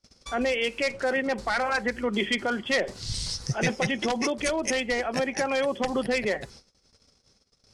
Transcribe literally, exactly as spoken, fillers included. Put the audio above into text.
અને એક એક કરીને પાડવા જેટલું ડિફિકલ્ટ છે. અને પછી થોબડું કેવું થઈ જાય, અમેરિકાનું એવું થોબડું થઈ જાય.